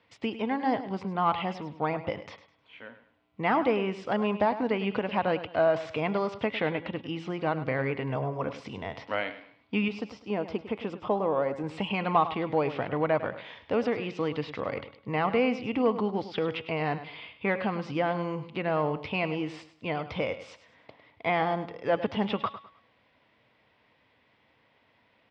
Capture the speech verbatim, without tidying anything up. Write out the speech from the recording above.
the internet was not as rampant. Sure. Nowadays, I mean, back in the day, you could have had like a scandalous picture and it could have easily gotten buried and no one would have seen it. Right. You used to, you know, take pictures of Polaroids and hand them off to your boyfriend or whatever. Those are easily destroyed. Nowadays, you do a Google search and here comes young, you know, Tammy's, you know, tits. And a potential